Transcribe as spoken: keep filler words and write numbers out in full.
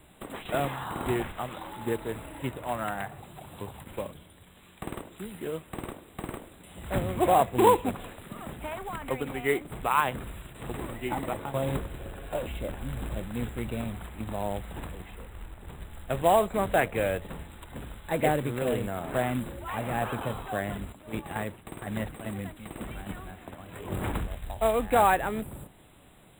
Um, dude, I'm dipping. He's on our ass. Oh, fuck. See ya. Oh, Papa. Open the gate. Bye. Open the gate. Bye. Play. Oh shit. A new free game. Evolve. Oh shit. Evolve's not that good. I got it because really not. friends. I got it because friends. We. I. I miss playing with mutual friends. And that's the only game. Oh god. I'm.